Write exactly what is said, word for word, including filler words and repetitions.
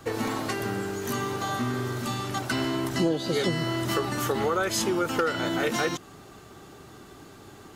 Yeah, from, from what I see with her, I... I, I